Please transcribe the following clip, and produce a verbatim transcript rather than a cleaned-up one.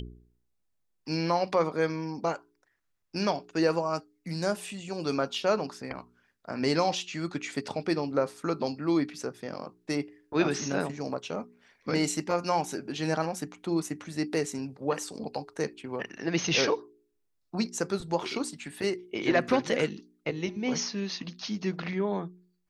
Non, pas vraiment. Bah, non, peut y avoir un- une infusion de matcha, donc c'est un, un mélange, si tu veux, que tu fais tremper dans de la flotte, dans de l'eau, et puis ça fait un thé, Oui, bah inf- une c'est ça. infusion au matcha. Ouais. Mais c'est pas. Non, c'est- généralement, c'est plutôt. C'est plus épais, c'est une boisson en tant que telle, tu vois. Non, mais c'est Euh, chaud? oui, ça peut se boire chaud Et, si tu fais, et la j'allais te le plante, dire. elle, elle émet Ouais. ce, ce liquide gluant.